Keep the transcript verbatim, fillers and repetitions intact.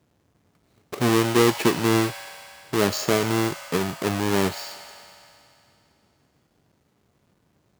Coriander Chutney Lasagne and Omurice